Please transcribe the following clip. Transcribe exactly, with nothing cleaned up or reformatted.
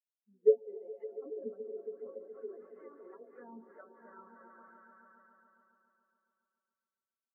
This is a accompaniment approach to a light brown, dark brown.